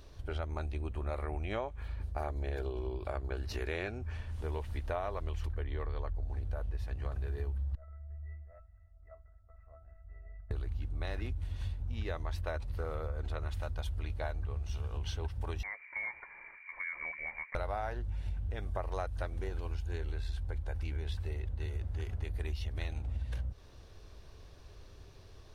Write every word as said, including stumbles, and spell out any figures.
Després hem mantingut una reunió amb el, amb el gerent de l'hospital, amb el superior de la comunitat de Sant Joan de Déu de l'equip mèdic, i hem estat, eh, ens han estat explicant doncs, els seus projectes de treball. Hem parlat també doncs, de les expectatives de, de, de, de creixement